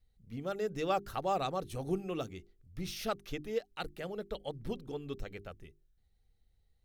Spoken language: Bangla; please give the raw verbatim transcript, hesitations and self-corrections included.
বিমানে দেওয়া খাবার আমার জঘন্য লাগে। বিস্বাদ খেতে আর কেমন একটা অদ্ভুত গন্ধ থাকে তাতে।